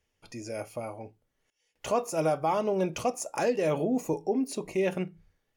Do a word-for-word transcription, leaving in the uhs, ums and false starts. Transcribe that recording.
diese Erfahrung. Trotz aller Warnungen, trotz all der Rufe umzukehren,